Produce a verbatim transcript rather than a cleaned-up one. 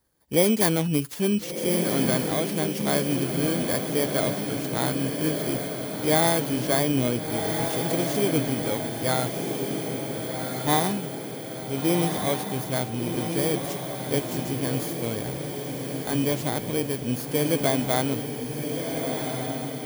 Lenker noch nicht fünfzehn und an Auslandsreisen gewöhnt, erklärte auf Befragen flüssig, ja, sie sei neugierig, es interessiere sie doch, ja. Ha? Wie wenig ausgeschlafen wie du selbst, setzte sich ans Steuer. An der verabredeten Stelle beim Bahnhof